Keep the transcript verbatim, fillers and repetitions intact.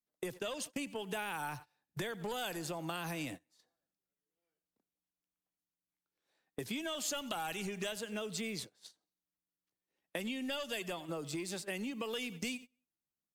If those people die, their blood is on my hands. If you know somebody who doesn't know Jesus, and you know they don't know Jesus, and you believe deep